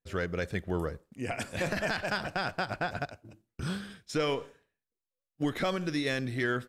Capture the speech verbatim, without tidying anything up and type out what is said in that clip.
right, but I think we're right. Yeah. So we're coming to the end here.